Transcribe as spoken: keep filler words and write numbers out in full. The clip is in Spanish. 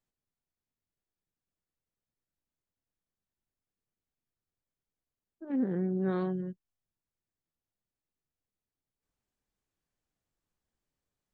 Mm, no.